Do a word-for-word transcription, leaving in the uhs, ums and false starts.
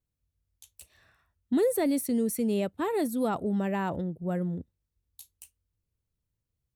Munzali Sunusi ne ya fara zuwa Umara a unguwarmu.